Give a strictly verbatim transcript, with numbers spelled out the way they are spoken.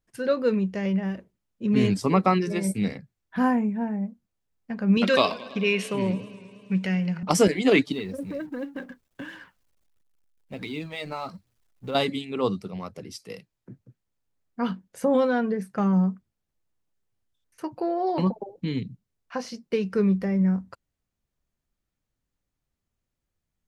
くつろぐみたいなイうメーん、ジそんなで感じですね。ね。はいはい。なんかなん緑がか、綺麗うそうん。みたいな。あ、そうです。緑綺麗ですね。なんか有名なドライビングロードとかもあったりして、あ、そうなんですか。そここをの、こううん。走っていくみたいな。